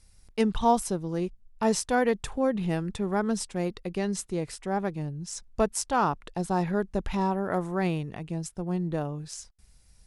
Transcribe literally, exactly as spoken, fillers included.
Impulsively, I started toward him to remonstrate against the extravagance, but stopped as I heard the patter of rain against the windows.